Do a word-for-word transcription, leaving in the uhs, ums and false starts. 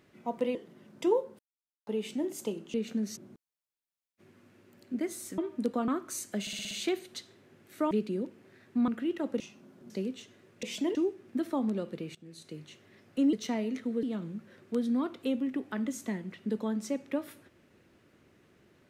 operate to operational stage. Operational this the marks a shift from video concrete operation stage to the formal operational stage. In a child who was young was not able to understand the concept of